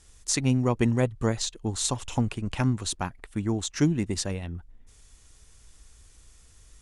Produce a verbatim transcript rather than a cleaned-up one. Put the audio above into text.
singing Robin Redbreast or soft honking canvasback for yours truly this A M.